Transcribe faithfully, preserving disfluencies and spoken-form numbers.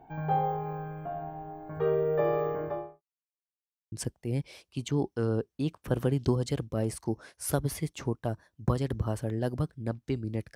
सकते हैं कि जो अ, एक फरवरी दो हज़ार बाईस को सबसे छोटा बजट भाषण लगभग नब्बे मिनट